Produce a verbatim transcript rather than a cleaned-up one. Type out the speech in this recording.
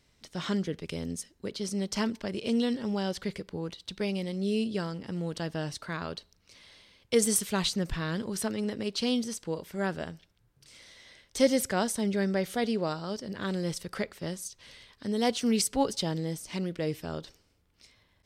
The Hundred begins, which is an attempt by the England and Wales Cricket Board to bring in a new, young and more diverse crowd. Is this a flash in the pan or something that may change the sport forever? To discuss, I'm joined by Freddie Wild, an analyst for Crickfist, and the legendary sports journalist Henry Blofeld.